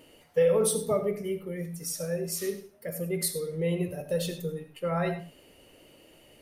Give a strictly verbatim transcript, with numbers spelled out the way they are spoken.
They also publicly criticized Catholics who remained attached to their tribe.